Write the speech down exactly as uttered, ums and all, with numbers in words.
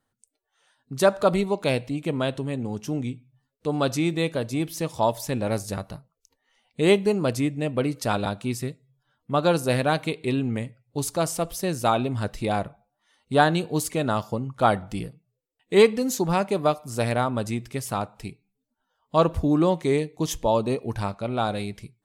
جب کبھی وہ کہتی کہ میں تمہیں نوچوں گی تو مجید ایک عجیب سے خوف سے لرز جاتا۔ ایک دن مجید نے بڑی چالاکی سے مگر زہرا کے علم میں اس کا سب سے ظالم ہتھیار یعنی اس کے ناخن کاٹ دیے۔ ایک دن صبح کے وقت زہرا مجید کے ساتھ تھی اور پھولوں کے کچھ پودے اٹھا کر لا رہی تھی۔